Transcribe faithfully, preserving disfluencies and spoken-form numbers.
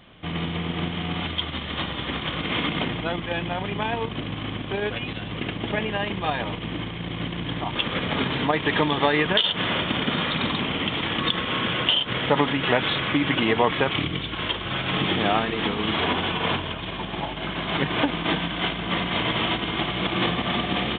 It's now down how many miles? thirty? twenty-nine miles. Oh. Might have come a via there. Double D clutch, speed the gearbox up. Yeah, and it goes.